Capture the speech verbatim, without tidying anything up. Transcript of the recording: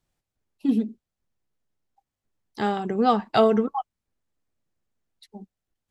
Ờ đúng rồi, ờ đúng rồi.